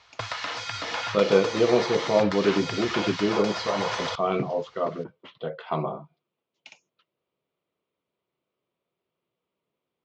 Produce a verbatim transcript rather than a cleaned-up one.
Seit der Währungsreform wurde die berufliche Bildung zu einer zentralen Aufgabe der Kammer.